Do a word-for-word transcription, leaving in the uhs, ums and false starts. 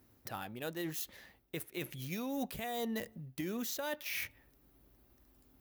time. You know, there's if if you can do such,